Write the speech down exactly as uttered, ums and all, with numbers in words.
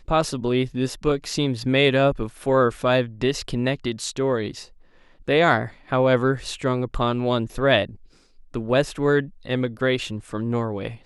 Possibly, this book seems made up of four or five disconnected stories. They are, however, strung upon one thread: the westward emigration from Norway.